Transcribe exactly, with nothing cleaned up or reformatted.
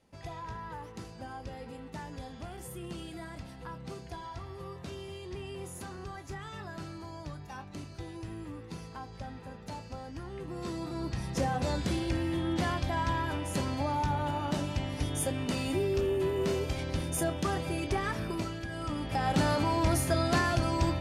Bagai bintang yang bersinar, aku tahu ini semua jalanmu, tapi ku akan tetap menunggumu. Jangan tinggalkan semua sendiri seperti dahulu, karenamu selalu